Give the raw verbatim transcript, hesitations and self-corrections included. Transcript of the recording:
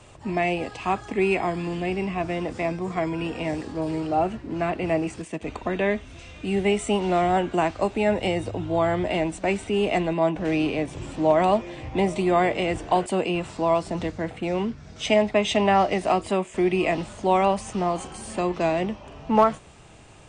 My top three are Moonlight in Heaven, Bamboo Harmony, and Rolling Love, not in any specific order. Yves Saint Laurent Black Opium is warm and spicy, and the Mon Paris is floral. Miss Dior is also a floral scented perfume. Chance by Chanel is also fruity and floral, smells so good. More